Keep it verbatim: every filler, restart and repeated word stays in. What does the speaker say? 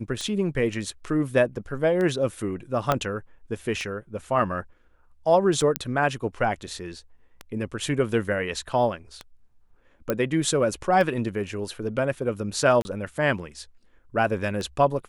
and preceding pages prove that the purveyors of food, the hunter, the fisher, the farmer, all resort to magical practices in the pursuit of their various callings. But they do so as private individuals for the benefit of themselves and their families, rather than as public